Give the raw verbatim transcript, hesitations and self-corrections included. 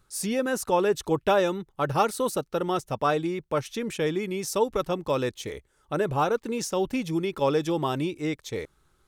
Cms college, Kottayam, અઢારસો સત્તરમાં સ્થપાયેલી પશ્ચિમ શૈલીની સૌપ્રથમ કોલેજ છે અને ભારતની સૌથી જૂની કોલેજોમાંની એક છે.